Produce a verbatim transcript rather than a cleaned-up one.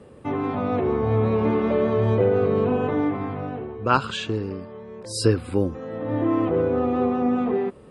بخش سوم.